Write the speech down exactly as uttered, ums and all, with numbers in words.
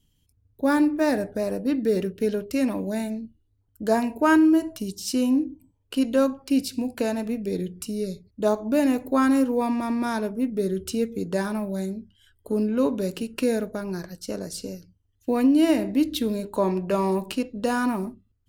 Kwan periperi bibedo pi lutino weng gang kwan me tic cing ki dog tic mukene bibedo tye dok bene kwan i rwom ma malo bibedo tye pi dano weng kun lube ki kero pa ngat acel acel. Pwonye bicung i kom dongo kit dano